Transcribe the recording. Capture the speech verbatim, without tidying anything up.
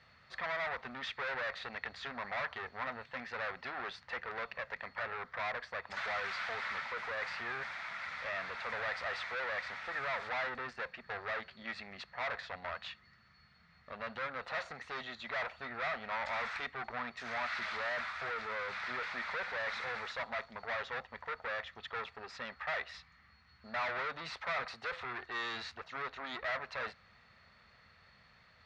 What's going on with the new spray wax in the consumer market? One of the things that I would do was take a look at the competitor products like Meguiar's Ultimate Quick Wax here and the Turtle Wax Ice Spray Wax and figure out why it is that people like using these products so much. And then during the testing stages, you got to figure out, you know, are people going to want to grab for the Do It Free Quick Wax over something like Meguiar's Ultimate Quick Wax, which goes for the same price. Now, where these products differ is the three oh three advertised